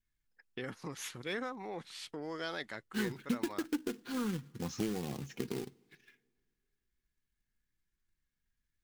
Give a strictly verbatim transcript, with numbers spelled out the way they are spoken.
いや、もうそれはもうしょうがない学園ドラマ。まあそうなんですけど、